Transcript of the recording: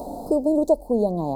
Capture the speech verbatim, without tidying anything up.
คือไม่รู้จะคุยยังไง